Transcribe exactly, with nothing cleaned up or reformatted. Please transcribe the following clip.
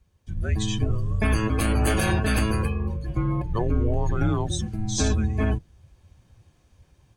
Make sure no one else can see.